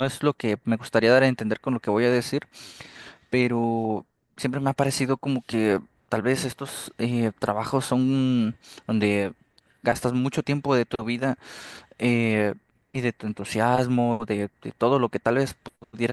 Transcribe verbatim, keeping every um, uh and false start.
No es lo que me gustaría dar a entender con lo que voy a decir, pero siempre me ha parecido como que tal vez estos eh, trabajos son donde gastas mucho tiempo de tu vida eh, y de tu entusiasmo, de, de todo lo que tal vez pudieras